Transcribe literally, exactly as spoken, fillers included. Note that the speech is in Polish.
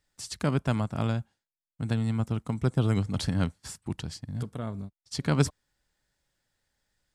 To jest ciekawy temat, ale wydaje mi się, nie ma to kompletnie żadnego znaczenia współcześnie. Nie? To prawda. Ciekawe